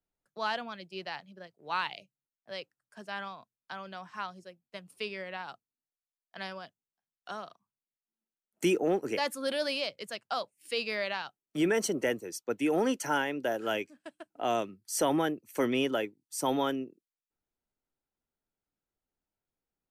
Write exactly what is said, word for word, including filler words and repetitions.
well, I don't want to do that. And he'd be like, why? Like, because I don't, I don't know how. He's like, then figure it out. And I went, oh. The only okay. That's literally it. It's like, oh, figure it out. You mentioned dentist, but the only time that like um someone for me like someone